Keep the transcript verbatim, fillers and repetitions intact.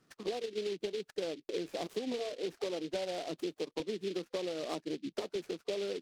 La regimentarista es asumă, e scolarizarea acestor copii, fiind o școală acreditată și o școală